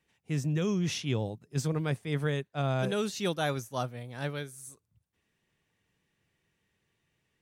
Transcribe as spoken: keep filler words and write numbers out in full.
His nose shield is one of my favorite. Uh, the nose shield I was loving. I was.